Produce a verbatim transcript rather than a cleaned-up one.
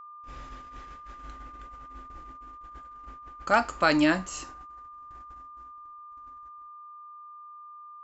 как понять